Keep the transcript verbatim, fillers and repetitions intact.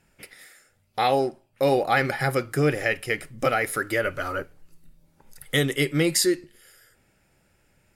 I'll, oh, I have a good head kick, but I forget about it. And it makes it